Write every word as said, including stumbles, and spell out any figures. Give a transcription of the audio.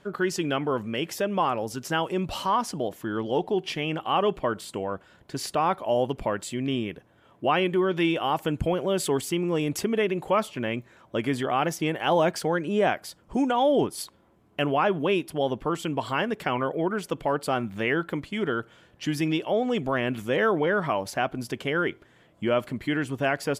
increasing number of makes and models, it's now impossible for your local chain auto parts store to stock all the parts you need. Why endure the often pointless or seemingly intimidating questioning, like is your Odyssey an L X or an E X? Who knows? And why wait while the person behind the counter orders the parts on their computer, choosing the only brand their warehouse happens to carry? You have computers with access